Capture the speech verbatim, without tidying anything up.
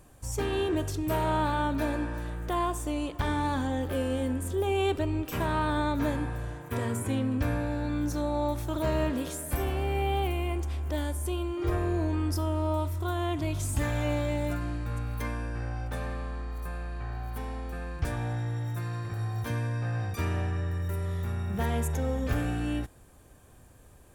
Sie mit Namen, dass sie all ins Leben kamen, dass sie nun so fröhlich sind, dass sie nun so fröhlich sind. Weißt du,